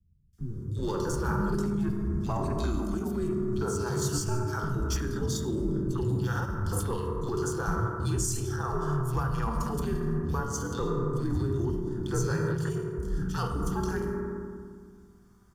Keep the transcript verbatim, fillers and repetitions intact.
我的là người thanh niên báo điện tử vê o vê, đoàn giải xuất sắc hạng mục truyền thông số, công nhã, tác phẩm của tác giả Nguyễn Sĩ Hào và nhóm phóng viên Ban dân tộc vê o vê bốn, đoàn giải khuyến khích hạng mục phát thanh